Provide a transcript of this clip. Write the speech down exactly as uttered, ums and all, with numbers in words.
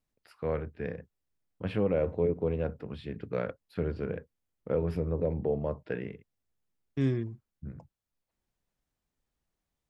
使われて、まあ、将来はこういう子になってほしいとか、それぞれ親御さんの願望もあったり、うん。うん、